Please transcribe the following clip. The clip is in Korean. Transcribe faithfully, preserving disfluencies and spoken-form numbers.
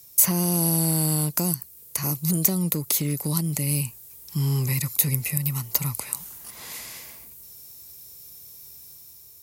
사가 다 문장도 길고 한데 음, 매력적인 표현이 많더라고요.